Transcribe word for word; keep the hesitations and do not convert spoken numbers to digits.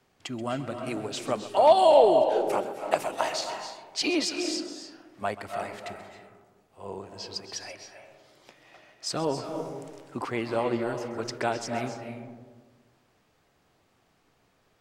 to one, but he was from, oh, from everlasting. Jesus. Micah five two. Oh, this is exciting. So, who created all the earth? What's God's name?